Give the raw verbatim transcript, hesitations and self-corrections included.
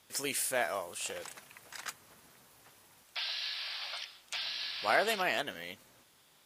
Fat. Oh shit. Why are they my enemy?